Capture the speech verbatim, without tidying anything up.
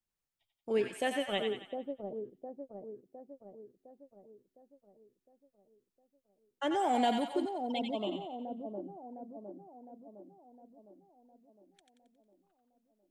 Oui, ça c'est vrai. Ah non, on a beaucoup de soleil quand même.